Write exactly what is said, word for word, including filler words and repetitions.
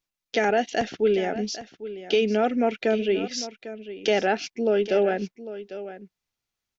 Gareth F Williams, Gaynor Morgan Rees, Gerallt Lloyd Owen.